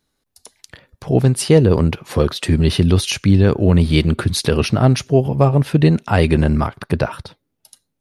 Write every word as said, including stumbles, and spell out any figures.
Provinzielle und volkstümliche Lustspiele ohne jeden künstlerischen Anspruch waren für den eigenen Markt gedacht.